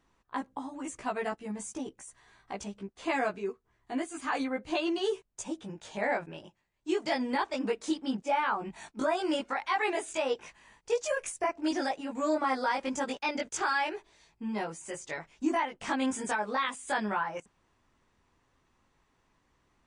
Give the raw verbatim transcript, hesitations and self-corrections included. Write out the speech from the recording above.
I've always covered up your mistakes. I've taken care of you. And this is how you repay me? Taken care of me? You've done nothing but keep me down. Blame me for every mistake. Did you expect me to let you rule my life until the end of time? No, sister. You've had it coming since our last sunrise.